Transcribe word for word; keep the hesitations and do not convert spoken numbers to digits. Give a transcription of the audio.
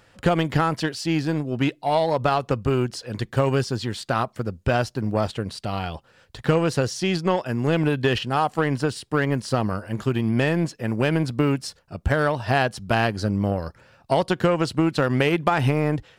Upcoming concert season will be all about the boots, and Tecovas is your stop for the best in Western style. Tecovas has seasonal and limited edition offerings this spring and summer, including men's and women's boots, apparel, hats, bags, and more. All Tecovas boots are made by hand,